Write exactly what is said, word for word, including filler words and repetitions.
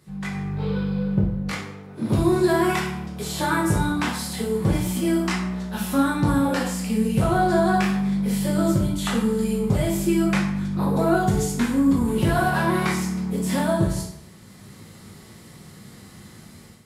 Moonlight, it shines on us two. With you, I find my rescue. Your love, it fills me truly. With you, my world is new. Your eyes, it tell us